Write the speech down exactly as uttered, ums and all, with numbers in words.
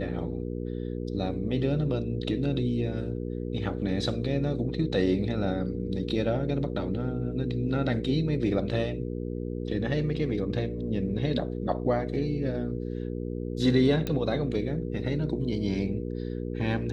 nào là mấy đứa nó bên kiểu nó đi ờ, đi học nè, xong cái nó cũng thiếu tiền hay là này kia đó, cái nó bắt đầu nó nó nó đăng ký mấy việc làm thêm. Thì nó thấy mấy cái việc làm thêm, nhìn thấy đọc đọc qua cái ờ, giê đê á, cái mô tả công việc á, thì thấy nó cũng nhẹ nhàng, ham